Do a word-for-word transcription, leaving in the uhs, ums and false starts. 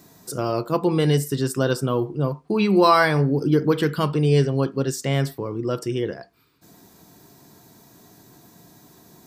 Uh, a couple minutes to just let us know, you know, who you are and what your, what your company is and what, what it stands for. We'd love to hear that.